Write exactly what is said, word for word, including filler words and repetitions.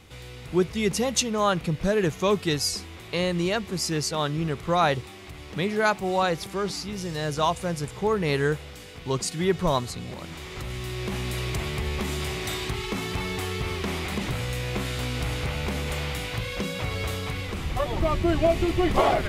With the attention on competitive focus and the emphasis on unit pride, Major Applewhite's first season as offensive coordinator looks to be a promising one. One, two, three, one, two, three, five.